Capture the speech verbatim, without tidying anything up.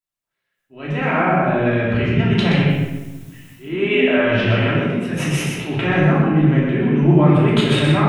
pourrait dire, hein, heu, prévenir des caries et heu, j'ai regardé, ça c'est c au Canada en deux mille vingt-deux, au Nouveau-Brunswick, il y a seulement